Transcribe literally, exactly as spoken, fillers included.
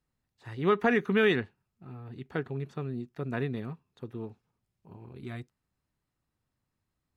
자, 이월 팔일 금요일 어, 이팔 독립선언이 있던 날이네요. 저도 어, 이 아이